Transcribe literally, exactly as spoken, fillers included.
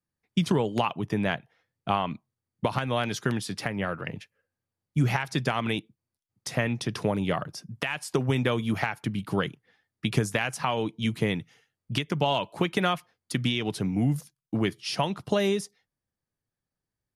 He threw a lot within that um, behind the line of scrimmage to ten-yard range. You have to dominate ten to twenty yards. That's the window you have to be great, because that's how you can get the ball out quick enough to be able to move with chunk plays